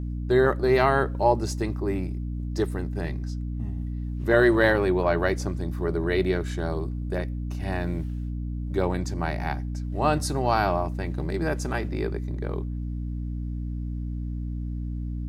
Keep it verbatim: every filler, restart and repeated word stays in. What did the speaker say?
They're, they are all distinctly different things. Mm. Very rarely will I write something for the radio show that can go into my act. Once in a while I'll think, oh, maybe that's an idea that can go